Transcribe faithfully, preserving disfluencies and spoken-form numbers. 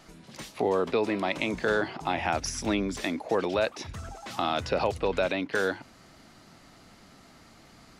For building my anchor, I have slings and cordelette uh, to help build that anchor.